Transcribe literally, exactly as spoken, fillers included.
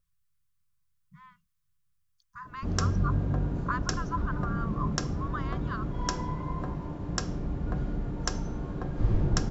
فهماك اه صح. على فكرة صح، انا ماما يعني على طول